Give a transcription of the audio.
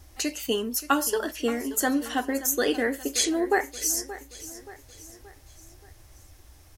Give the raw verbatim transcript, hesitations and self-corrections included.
Trick themes also appear in some of Hubbard's later fictional works.